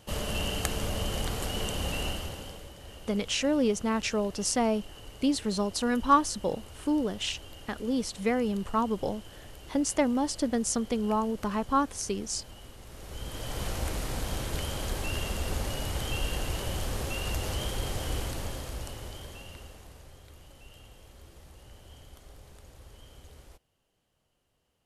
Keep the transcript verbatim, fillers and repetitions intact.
then it surely is natural to say, these results are impossible, foolish, at least very improbable, hence there must have been something wrong with the hypotheses.